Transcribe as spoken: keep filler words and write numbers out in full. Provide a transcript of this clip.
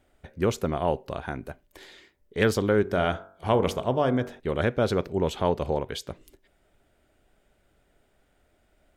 jos tämä auttaa häntä. Elsa löytää haudasta avaimet, joilla he pääsevät ulos hautaholvista.